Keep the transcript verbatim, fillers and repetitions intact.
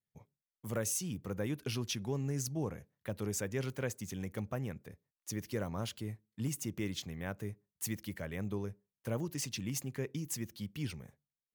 В России продают желчегонные сборы, которые содержат растительные компоненты: цветки ромашки, листья перечной мяты, цветки календулы, траву тысячелистника и цветки пижмы.